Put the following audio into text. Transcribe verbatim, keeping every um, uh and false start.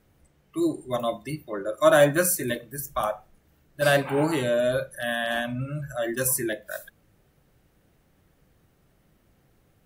to one of the folder, or I'll just select this path. Then I'll go here and I'll just select that.